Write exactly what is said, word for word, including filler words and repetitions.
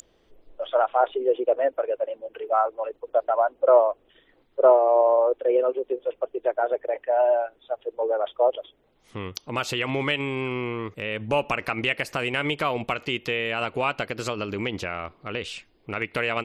no serà fàcil, lògicament, perquè tenim un rival molt important davant, però, però traient els últims dos partits a casa crec que s'han fet molt bé les coses. Mm. Home, si hi ha un moment eh, bo per canviar aquesta dinàmica, un partit eh, adequat, aquest és el del diumenge, Aleix. Una victòria davant